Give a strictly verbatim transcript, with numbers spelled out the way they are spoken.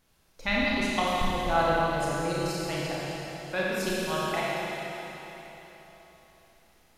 Tang is often regarded as a realist painter, focusing on fact.